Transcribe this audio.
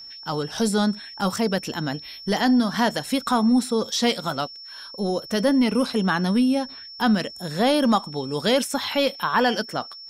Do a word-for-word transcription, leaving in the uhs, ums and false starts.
أو الحزن أو خيبة الأمل، لأنه هذا في قاموسه شيء غلط. وتدني الروح المعنوية أمر غير مقبول وغير صحي على الإطلاق.